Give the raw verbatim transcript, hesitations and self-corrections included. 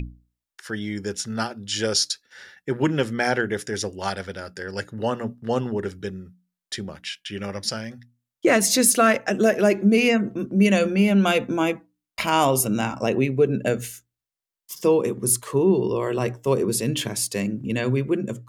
for you that's not just, it wouldn't have mattered if there's a lot of it out there. Like one one would have been too much. Do you know what I'm saying? Yeah, it's just like like like me and you know me and my my pals and that, like we wouldn't have thought it was cool or like thought it was interesting. You know, we wouldn't have